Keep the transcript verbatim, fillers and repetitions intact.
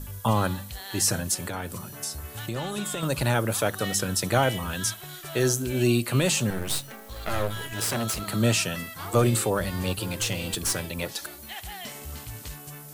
on the sentencing guidelines. The only thing that can have an effect on the sentencing guidelines is the commissioners of the Sentencing Commission voting for and making a change and sending it to